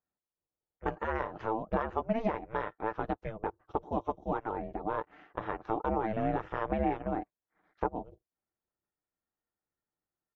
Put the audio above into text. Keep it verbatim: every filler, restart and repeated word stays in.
มันอาหารเขาร้านเขาไม่ได้ใหญ่มากนะเขาจะเป็นแบบครอบครัวครอบครัวหน่อยแต่ว่าอาหารเขาอร่อยเลยราคาไม่แรงด้วยครับผม